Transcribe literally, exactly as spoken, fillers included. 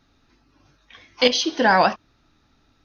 Es i draw at